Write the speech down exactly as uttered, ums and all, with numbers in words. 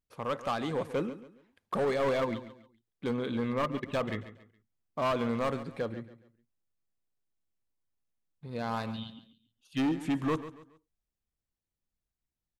اتفرجت عليه، هو فيلم قوي قوي قوي. ليون- ليوناردو دي كابريو. اه ليوناردو دي كابريو. يعني في في بلوت.